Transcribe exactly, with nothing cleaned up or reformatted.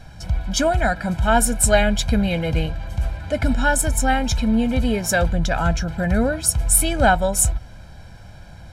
Join our Composites Lounge community. The Composites Lounge community is open to entrepreneurs, C-levels,